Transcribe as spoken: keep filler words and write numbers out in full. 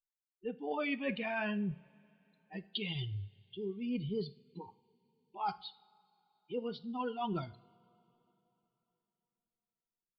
the boy began again to read his book, but it was no longer